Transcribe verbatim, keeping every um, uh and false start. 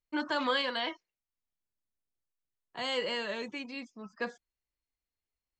no tamanho, né? É, é, eu entendi, tipo, fica